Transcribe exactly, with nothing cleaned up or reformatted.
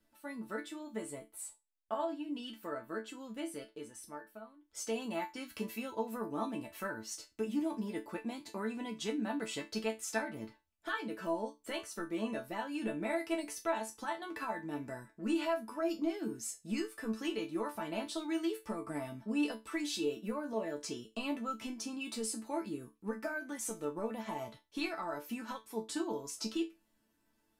Offering virtual visits. All you need for a virtual visit is a smartphone. Staying active can feel overwhelming at first, but you don't need equipment or even a gym membership to get started. Hi, Nicole. Thanks for being a valued American Express Platinum Card member. We have great news. You've completed your financial relief program. We appreciate your loyalty and will continue to support you, regardless of the road ahead. Here are a few helpful tools to keep